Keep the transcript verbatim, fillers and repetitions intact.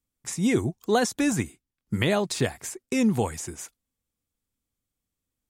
You less busy. Mail checks, invoices,